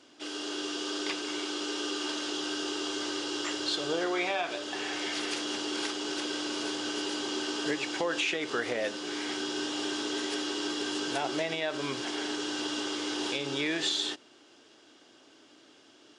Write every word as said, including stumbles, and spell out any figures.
So there we have it. Bridgeport Shaper Head. Not many of them in use.